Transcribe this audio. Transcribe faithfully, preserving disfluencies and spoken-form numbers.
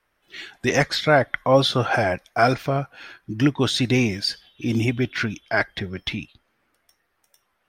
The extract also had alpha-glucosidase inhibitory activity.